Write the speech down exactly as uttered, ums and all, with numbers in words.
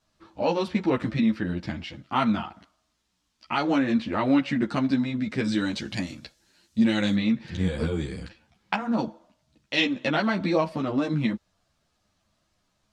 All those people are competing for your attention. I'm not. I want to. Enter- I want you to come to me because you're entertained. You know what I mean? Yeah, but, hell yeah. I don't know, and and I might be off on a limb here.